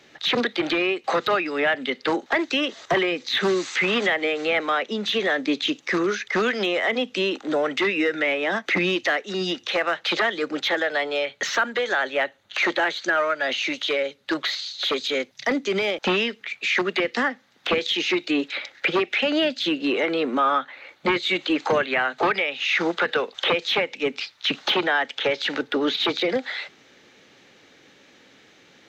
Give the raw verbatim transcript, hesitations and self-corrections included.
침부든지 고도 요한데도 안티 알레 추피나네게마 인치난데치 귤 귤니 아니티 논주 유메야 피다 이 케바 티라레군찰라나네 삼벨알리아 추다시나로나 슈제 둑체제 안티네 디 슈데타 개치슈디 비게 팽예지기 아니 마 내주디 콜야 고네 슈퍼도 개체게 직티나 개치부터 우스체제는